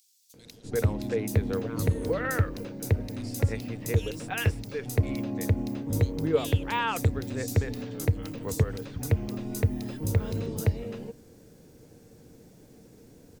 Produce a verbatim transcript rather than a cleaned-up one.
been on stages around the world, and she's here with us this evening. We are proud to present Miss Roberta Sweet.